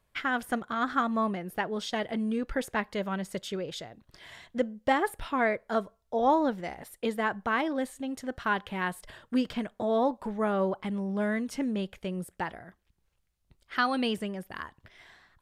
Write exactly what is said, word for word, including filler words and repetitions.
have some aha moments that will shed a new perspective on a situation. The best part of all of this is that by listening to the podcast, we can all grow and learn to make things better. How amazing is that?